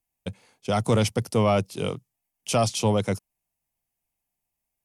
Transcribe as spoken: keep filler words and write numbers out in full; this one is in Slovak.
že ako rešpektovať časť človeka,